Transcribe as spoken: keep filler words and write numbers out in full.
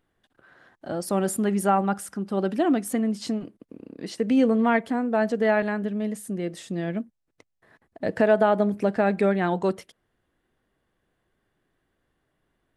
Ee, Sonrasında vize almak sıkıntı olabilir ama senin için işte bir yılın varken bence değerlendirmelisin diye düşünüyorum. Ee, Karadağ'da mutlaka gör, yani o gotik